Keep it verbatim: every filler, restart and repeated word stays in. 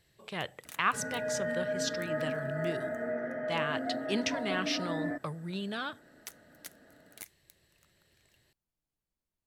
Look at aspects of the history that are new, that international arena